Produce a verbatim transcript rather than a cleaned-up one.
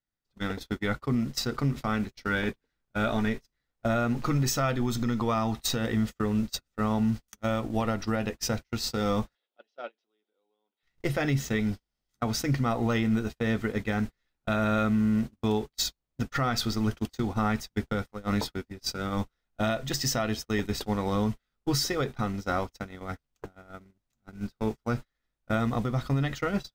To be honest with you, I couldn't uh, couldn't find a trade uh, on it. Um, couldn't decide who was going to go out uh, in front from uh, what I'd read, et cetera. So I decided to leave it alone. If anything, I was thinking about laying the, the favourite again, um, but the price was a little too high, to be perfectly honest with you. So uh, just decided to leave this one alone. We'll see how it pans out anyway, um, and hopefully um, I'll be back on the next race.